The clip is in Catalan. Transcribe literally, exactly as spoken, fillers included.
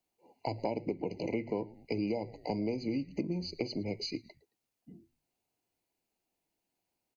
A part de Puerto Rico, el lloc amb més víctimes és Mèxic.